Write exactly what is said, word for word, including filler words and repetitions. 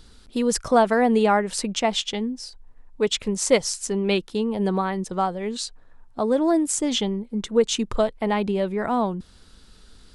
He was clever in the art of suggestions, which consists in making, in the minds of others, a little incision into which you put an idea of your own.